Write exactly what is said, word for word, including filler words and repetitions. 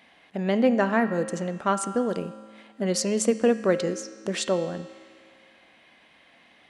And mending the high roads is an impossibility, and as soon as they put up bridges, they're stolen.